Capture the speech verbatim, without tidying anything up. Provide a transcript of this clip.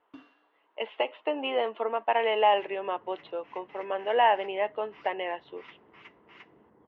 Está extendida en forma paralela al río Mapocho, conformando la avenida Costanera Sur.